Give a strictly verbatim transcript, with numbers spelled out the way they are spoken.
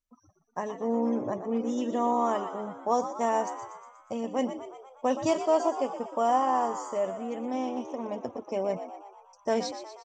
algún, algún libro, algún podcast, eh, bueno, cualquier cosa que, que pueda servirme en este momento, porque bueno, estoy